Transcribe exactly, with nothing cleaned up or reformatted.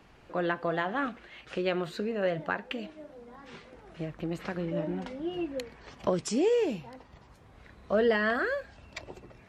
Con la colada que ya hemos subido del parque. Mirad que me está ayudando. Oye. Hola.